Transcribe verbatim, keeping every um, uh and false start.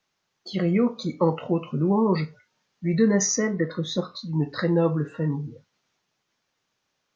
Thiriot qui, entre autres louanges, lui donna celle d'être sorti d'une très noble famille.